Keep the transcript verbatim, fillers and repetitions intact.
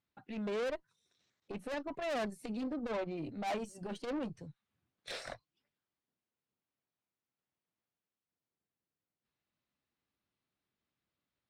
a primeira e fui acompanhando, seguindo o bonde, mas gostei muito.